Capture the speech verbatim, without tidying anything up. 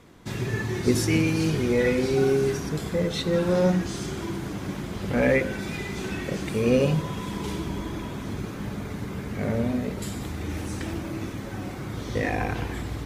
You see, here is the pressure. Right. Okay. Alright. Yeah.